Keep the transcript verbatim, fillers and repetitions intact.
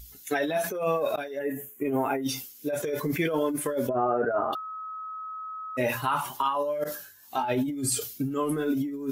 I left the, I, I, you know, I left the computer on for about uh, a half hour. I used normal use